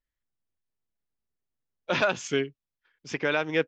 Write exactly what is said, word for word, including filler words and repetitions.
Ah, sim. Você quer olhar a minha